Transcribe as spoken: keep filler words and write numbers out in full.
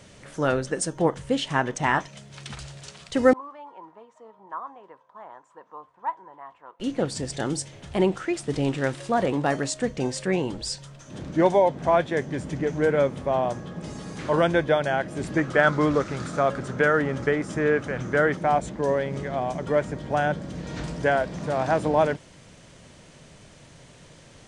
flows that support fish habitat, to removing invasive non-native plants that both threaten the natural ecosystems and increase the danger of flooding by restricting streams. The overall project is to get rid of um, Arundo-Donax, this big bamboo-looking stuff. It's a very invasive and very fast-growing, uh, aggressive plant that uh, has a lot of